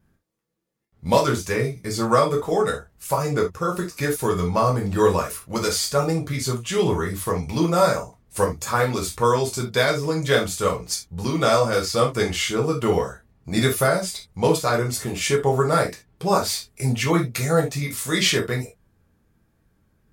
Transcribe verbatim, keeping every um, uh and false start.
Mother's Day is around the corner. Find the perfect gift for the mom in your life with a stunning piece of jewelry from Blue Nile. From timeless pearls to dazzling gemstones, Blue Nile has something she'll adore. Need it fast? Most items can ship overnight. Plus, enjoy guaranteed free shipping